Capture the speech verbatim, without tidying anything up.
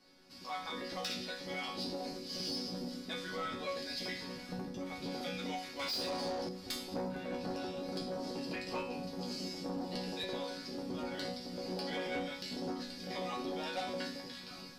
I have a problem with sexual house. Everywhere I look, there's people. I have to fend them off with my sticks. Stick problem. Stick problem. I don't know. Really, coming off the bed out.